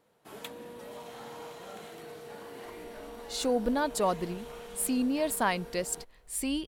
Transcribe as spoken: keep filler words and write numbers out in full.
Shobhna Chaudhary, senior scientist, C